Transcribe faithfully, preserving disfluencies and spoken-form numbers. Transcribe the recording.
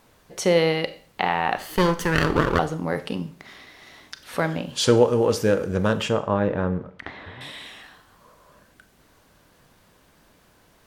to uh, filter out what wasn't working for me. So what, what was the, the mantra? I am...